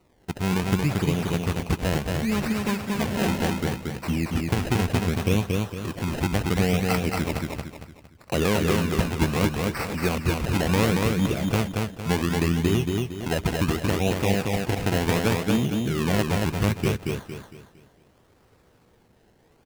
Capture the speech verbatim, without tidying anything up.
Alors, Max, il vient bien prendre la main et il dit, attends, moi j'ai une bonne idée, on va passer de quarante ans dans un verre, et là, on va se